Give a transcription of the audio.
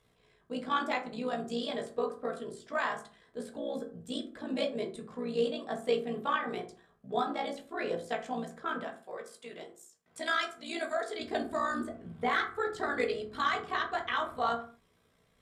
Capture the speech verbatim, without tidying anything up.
We contacted U M D, and a spokesperson stressed the school's deep commitment to creating a safe environment, one that is free of sexual misconduct for its students. Tonight, the university confirms that fraternity, Pi Kappa Alpha,